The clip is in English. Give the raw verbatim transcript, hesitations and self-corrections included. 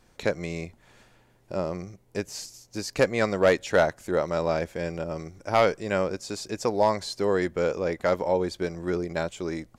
kept me, um, it's just kept me on the right track throughout my life. And um, how, you know, it's just, it's a long story, but like I've always been really naturally